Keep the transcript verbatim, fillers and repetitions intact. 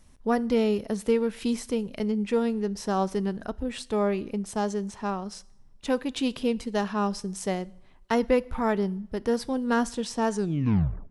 One day, as they were feasting and enjoying themselves in an upper story in Sazen's house, Chokichi came to the house and said, "I beg pardon, but does one Master Sazen..."